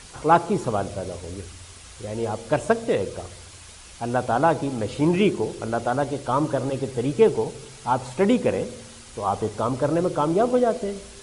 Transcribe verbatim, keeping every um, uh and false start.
अखलाकी सवाल पैदा होंगे। यानी आप कर सकते हैं काम, अल्लाह ताला की मशीनरी को, अल्लाह ताला के काम करने के तरीके को आप स्टडी करें तो आप एक काम करने में कामयाब हो जाते हैं।